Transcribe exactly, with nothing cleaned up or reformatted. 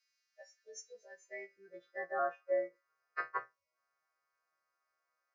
das Christus als Weltenrichter darstellt.